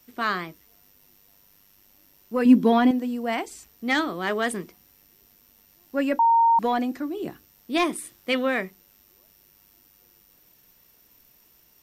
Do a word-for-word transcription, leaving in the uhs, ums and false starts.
Five. Were you born in the U S? No, I wasn't. Were your born in Korea? Yes, they were.